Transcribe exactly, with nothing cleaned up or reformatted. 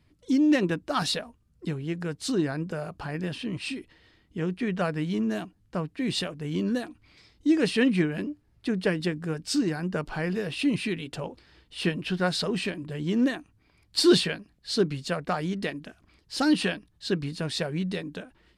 音量的大小有一个自然的排列顺序，由最大的音量到最小的音量，一个选举人就在这个自然的排列顺序里头选出他首选的音量。次选是比较大一点的，三选是比较小一点的，